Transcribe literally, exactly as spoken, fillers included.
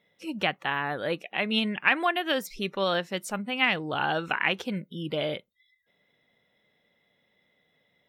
could get that. Like, I mean, I'm one of those people, if it's something I love, I can eat it.